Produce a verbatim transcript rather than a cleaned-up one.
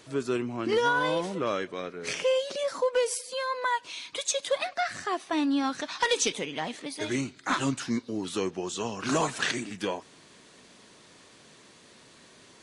بذاریم هانی ها لایو. آره خیلی خوبه سیامک. تو چطور اینقدر خفنی آخه؟ حالا چطوری لایو بذاری؟ ببین الان توی اوضاع بازار لایو خیلی دا